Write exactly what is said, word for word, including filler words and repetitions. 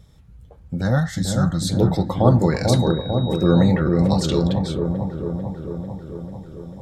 There she served as local convoy escort for the remainder of hostilities.